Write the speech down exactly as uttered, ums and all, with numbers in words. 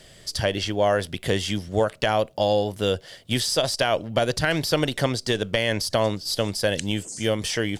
as tight as you are is because you've worked out all the, you've sussed out, by the time somebody comes to the band Stone, Stone Senate, and you've, you, I'm sure you